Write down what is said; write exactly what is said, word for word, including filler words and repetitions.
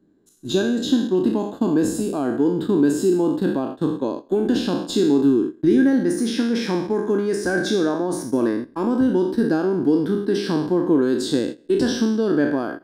জানিয়েছেন প্রতিপক্ষ মেসি আর বন্ধু মেসির মধ্যে পার্থক্য কোনটা সবচেয়ে মধুর। লিওনেল মেসির সঙ্গে সম্পর্ক নিয়ে সার্জিও রামোস বলেন, আমাদের মধ্যে দারুণ বন্ধুত্বের সম্পর্ক রয়েছে, এটা সুন্দর ব্যাপার।